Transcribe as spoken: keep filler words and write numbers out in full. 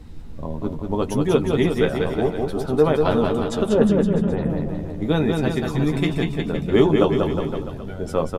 어, 뭔가 준비가 돼 있어야 또 상대방의 반응을 좀 쳐줘야지. 이건 사실 커뮤니케이션이 외운다고. 그래서